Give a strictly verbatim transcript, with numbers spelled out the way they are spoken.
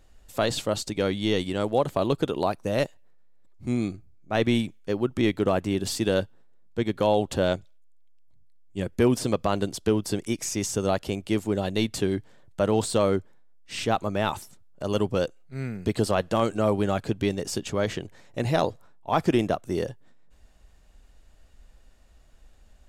face for us to go, yeah, you know what, if I look at it like that, hmm, maybe it would be a good idea to set a bigger goal to, you know, build some abundance, build some excess so that I can give when I need to, but also shut my mouth a little bit mm. because I don't know when I could be in that situation. And hell, I could end up there.